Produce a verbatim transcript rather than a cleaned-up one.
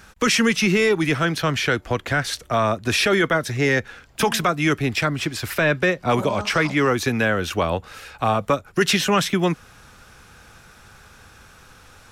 Bush and Richie here with your Home Time Show podcast. Uh, the show you're about to hear talks about the European Championships a fair bit. Uh, we've got our trade Euros in there as well. Uh, but Richie, just want to ask you one...